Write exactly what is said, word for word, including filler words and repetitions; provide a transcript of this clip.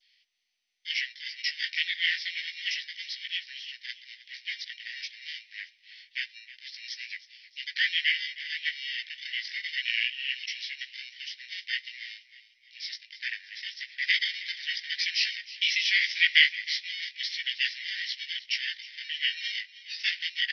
Очень поздно чуваки не нравятся, но мы можем потом заводить просто как бы пиздец, потому что, ну, блядь, поэтому, допустим, Светик, ну, по крайней мере, он проводил такое исследование и очень сильно помог, да, поэтому, естественно, повторим, физически, когда он будет известен Максим Шилов. И сейчас ребята снова пустили возможность выбрать человека по имени, ну,